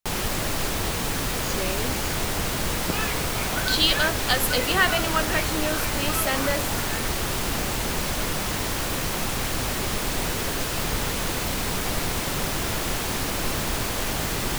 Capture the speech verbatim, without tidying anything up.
She, uh, as, if you have any more correction news, please send us.